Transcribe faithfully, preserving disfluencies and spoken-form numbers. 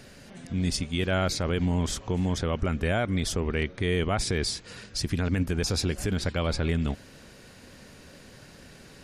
Ni siquiera sabemos cómo se va a plantear ni sobre qué bases, si finalmente de esas elecciones acaba saliendo